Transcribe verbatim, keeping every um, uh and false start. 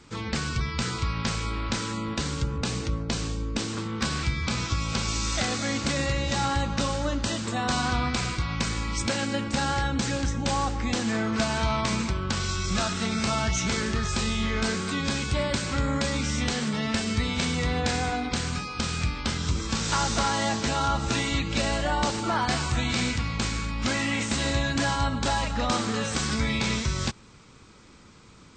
Every day I go into town, spend the time just walking around. Nothing much here to see or do, desperation in the air. I buy a coffee, get off my feet. Pretty soon I'm back on the street.